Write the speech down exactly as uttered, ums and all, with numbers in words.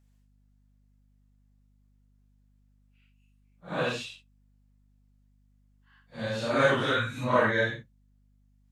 ماشي. ماشي، انا قلت لك المره الجايه.